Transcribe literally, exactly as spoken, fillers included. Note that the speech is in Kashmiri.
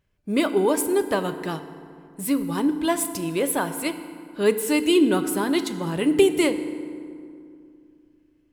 مےٚ اوس نہٕ توقع ز ون پلس ٹی وی یس آسہ حٲدِثٲتی نقصانٕچ وارنٹی تہ۔